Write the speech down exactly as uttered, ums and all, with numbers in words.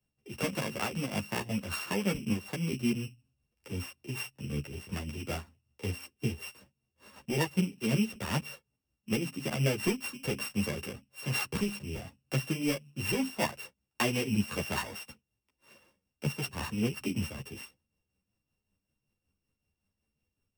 Ich konnte aus eigener Erfahrung erschaudernd nur von mir geben, es ist möglich, mein Lieber, es ist. Woraufhin er mich bat, wenn ich dich einmal so zutexten sollte, versprich mir, dass du mir sofort eine in die Fresse haust. Das versprachen wir uns gegenseitig.